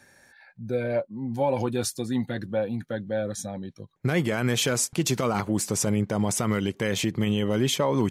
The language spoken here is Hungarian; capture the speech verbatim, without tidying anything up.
de valahogy ezt az Impactbe, Impactbe erre számítok. Na igen, és ezt kicsit aláhúzta szerintem a Summer League teljesítményével is, ahol úgy